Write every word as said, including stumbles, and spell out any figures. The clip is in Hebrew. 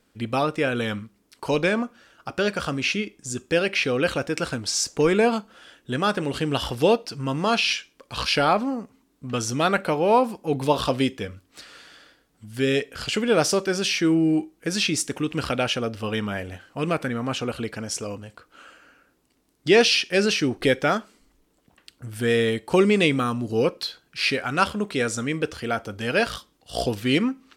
דיברתי עליהם קודם. הפרק החמישי זה פרק שהולך לתת לכם ספוילר למה אתם הולכים לחוות ממש עכשיו, בזמן הקרוב, או כבר חוויתם. וחשוב לי לעשות איזשהו, איזושהי הסתכלות מחדש על הדברים האלה. עוד מעט אני ממש הולך להיכנס לעומק. יש איזשהו קטע וכל מיני מאמורות שאנחנו כיזמים בתחילת הדרך חווים